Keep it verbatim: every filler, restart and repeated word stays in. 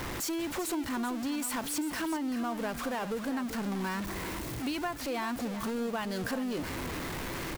थि फसंथानावदि साबसिन खामानि मावग्राफोराबो गोनांथार नङा, बे बाथ्राया आंखौ गोबानो ओंखारहोयो।